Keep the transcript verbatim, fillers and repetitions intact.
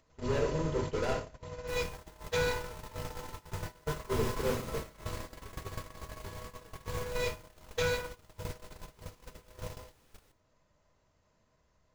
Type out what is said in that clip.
y algún doctorado electrónico.